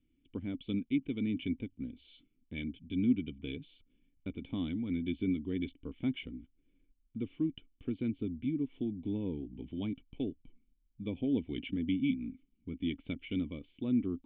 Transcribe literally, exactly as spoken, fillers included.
perhaps an eighth of an inch in thickness, and denuded of this, at the time when it is in the greatest perfection, the fruit presents a beautiful globe of white pulp, the whole of which may be eaten, with the exception of a slender